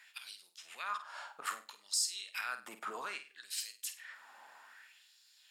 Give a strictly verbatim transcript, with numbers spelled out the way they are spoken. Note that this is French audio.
arrivent au pouvoir, vont commencer à déplorer le fait